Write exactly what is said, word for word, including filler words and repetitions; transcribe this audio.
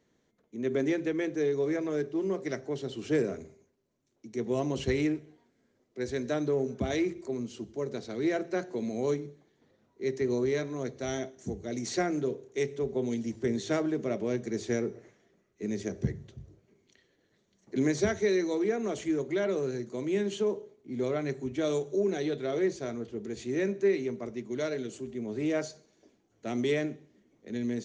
independientemente del gobierno de turno, que las cosas sucedan y que podamos seguir presentando un país con sus puertas abiertas, como hoy este gobierno está focalizando esto como indispensable para poder crecer en ese aspecto. El mensaje del gobierno ha sido claro desde el comienzo y lo habrán escuchado una y otra vez a nuestro presidente y en particular en los últimos días también en el mensaje